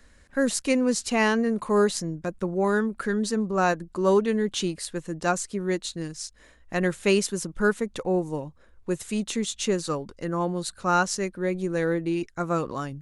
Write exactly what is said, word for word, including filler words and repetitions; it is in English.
Her skin was tanned and coarsened, but the warm, crimson blood glowed in her cheeks with a dusky richness, and her face was a perfect oval, with features chiseled in almost classic regularity of outline.